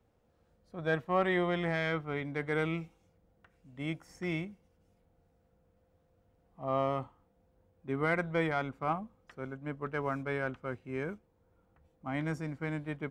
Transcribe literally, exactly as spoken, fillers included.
So, therefore, you will have integral dx uh, divided by alpha. So, let me put a one by alpha here, minus infinity to